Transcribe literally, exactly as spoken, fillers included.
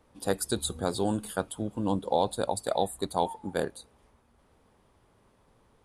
Texte zu Personen, Kreaturen und Orte aus der aufgetauchten Welt.